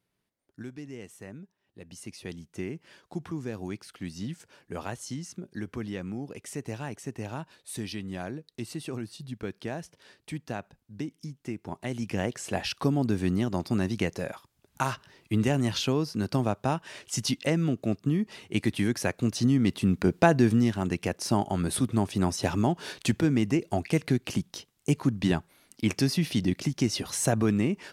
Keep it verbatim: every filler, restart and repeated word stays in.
Le B D S M, la bisexualité, couple ouvert ou exclusif, le racisme, le polyamour, et cetera, et cetera. C'est génial et c'est sur le site du podcast. Tu tapes bit.ly slash comment devenir dans ton navigateur. Ah, une dernière chose, ne t'en va pas, si tu aimes mon contenu et que tu veux que ça continue mais tu ne peux pas devenir un des quatre cents en me soutenant financièrement, tu peux m'aider en quelques clics. Écoute bien. Il te suffit de cliquer sur « S'abonner »